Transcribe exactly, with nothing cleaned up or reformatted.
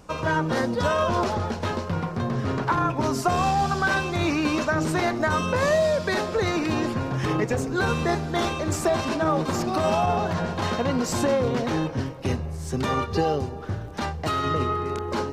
I was on my knees, I said, now baby, please. He just looked at me and said, you know the score. And then he said, it's a no joke.